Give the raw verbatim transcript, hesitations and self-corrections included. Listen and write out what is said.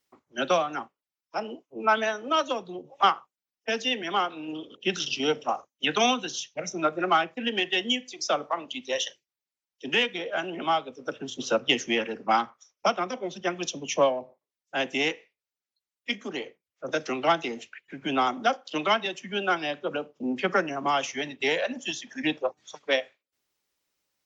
没到那，他那边那照都啊，在这面嘛，嗯，给自己怕，也都是去，可是那这嘛，这里面的你这个啥了帮助在些，就这个俺们嘛个这个平时是也学的对吧？他当到公司讲个吃不巧，哎对，这个嘞，他中钢的出去拿，那中钢的出去拿呢，个了，嗯，偏偏人嘛学的对，俺就是去的多，所以。